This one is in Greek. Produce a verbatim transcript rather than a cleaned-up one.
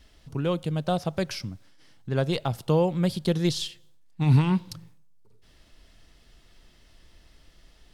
που λέω και μετά θα παίξουμε. Δηλαδή αυτό με έχει κερδίσει. Mm-hmm.